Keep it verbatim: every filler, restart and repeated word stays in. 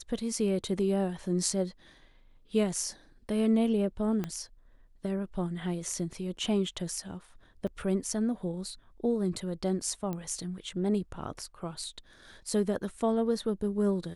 put his ear to the earth and said, "Yes, they are nearly upon us." Thereupon Hyacinthia changed herself, the prince and the horse, all into a dense forest in which many paths crossed, so that the followers were bewildered